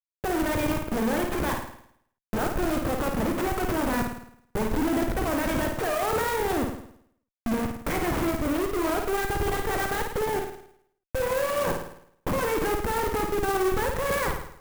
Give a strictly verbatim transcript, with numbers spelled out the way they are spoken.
と言われるこの市場。特にここパルキア湖町は、お昼時ともなれば超満員。真っ赤なスープにふわふわの身が絡まって、うわぁ、これぞ韓国のうま辛。